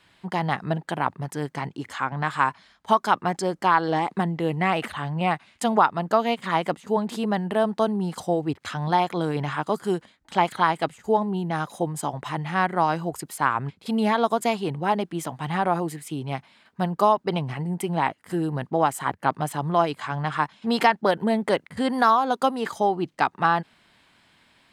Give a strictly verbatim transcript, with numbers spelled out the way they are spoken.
กันน่ะมันกลับมาเจอกันอีกครั้งนะคะพอกลับมาเจอกันและมันเดินหน้าอีกครั้งเนี่ยจังหวะมันก็คล้ายๆกับช่วงที่มันเริ่มต้นมีโควิดครั้งแรกเลยนะคะก็คือคล้ายๆกับช่วงมีนาคมสองพันห้าร้อยหกสิบสามทีนี้เราก็จะเห็นว่าในปีสองพันห้าร้อยหกสิบสี่เนี่ยมันก็เป็นอย่างนั้นจริงๆแหละคือเหมือนประวัติศาสตร์กลับมาซ้ำรอยอีกครั้งนะคะมีการเปิดเมืองเกิดขึ้นเนาะแล้วก็มีโควิดกลับมา